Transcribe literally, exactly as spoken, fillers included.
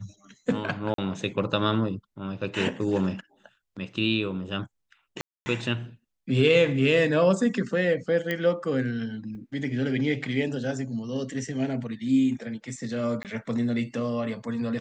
No, no vamos a hacer corta mambo y vamos a dejar que después Hugo me, me escriba o me llame. Fecha. Bien, bien, no, vos sabés que fue, fue re loco el, viste que yo le venía escribiendo ya hace como dos o tres semanas por el Intran y qué sé yo, que respondiendo la historia, poniéndole